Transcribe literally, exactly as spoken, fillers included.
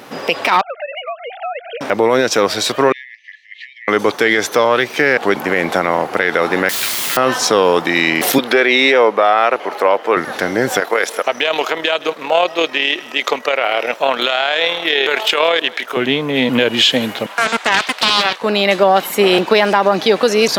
Peccato. A Bologna c'è lo stesso problema. Le botteghe storiche poi diventano preda o di McDonald's o di fooderie o bar, purtroppo la tendenza è questa. Abbiamo cambiato modo di, di comprare online e perciò i piccolini ne risentono. Ho notato che alcuni negozi in cui andavo anch'io così sono